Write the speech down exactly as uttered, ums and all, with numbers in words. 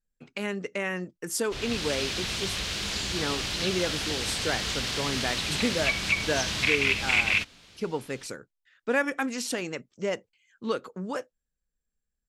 And, and so anyway, it's just, you know, maybe that was a little stretch of going back to the, the, the, uh, kibble fixer. But I'm, I'm just saying that, that, look, what,